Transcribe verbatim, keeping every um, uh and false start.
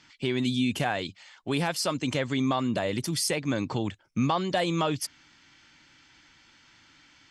here in the U K, we have something every Monday, a little segment called Monday Motor.